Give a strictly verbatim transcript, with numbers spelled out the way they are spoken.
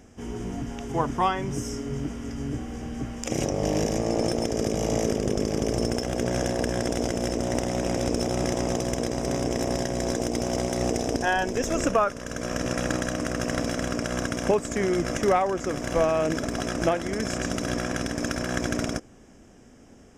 Four primes. And this was about close to two hours of uh, not used.